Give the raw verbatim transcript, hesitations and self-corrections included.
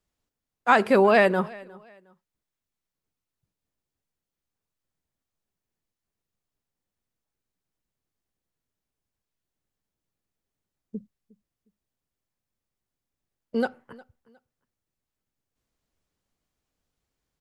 Ay, qué bueno. No,